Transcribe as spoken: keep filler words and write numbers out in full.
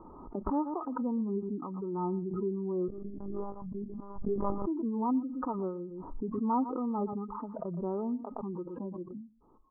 A careful examination of the line between Wales and reality resulted in one discovery which might or might not have a bearing upon the tragedy.